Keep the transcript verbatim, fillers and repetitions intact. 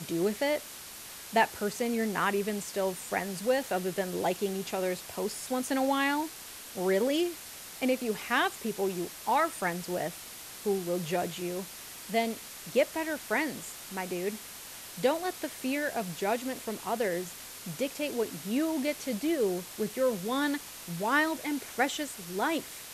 do with it. That person you're not even still friends with other than liking each other's posts once in a while? Really? And if you have people you are friends with who will judge you, then get better friends, my dude. Don't let the fear of judgment from others dictate what you get to do with your one wild and precious life.